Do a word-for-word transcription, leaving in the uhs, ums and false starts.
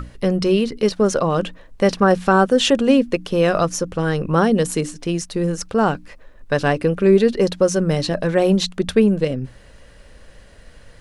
Indeed, it was odd that my father should leave the care of supplying my necessities to his clerk, but I concluded it was a matter arranged between them.